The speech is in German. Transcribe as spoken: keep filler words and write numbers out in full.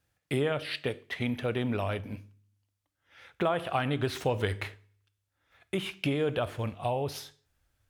Er steckt hinter dem Leiden. Gleich einiges vorweg. Ich gehe davon aus,